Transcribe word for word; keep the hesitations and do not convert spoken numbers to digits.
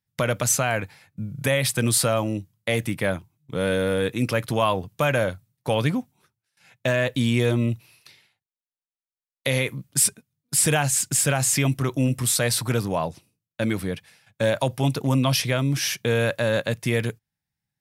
para passar desta noção ética, uh, intelectual para código, uh, e um, é, será, será sempre um processo gradual, a meu ver, uh, ao ponto onde nós chegamos uh, a, a ter